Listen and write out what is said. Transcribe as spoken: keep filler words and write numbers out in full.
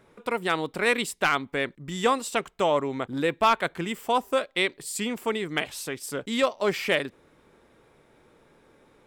troviamo tre ristampe: Beyond Sanctorum, Lepaka Qliphoth e Symphony of Messes. Io ho scelto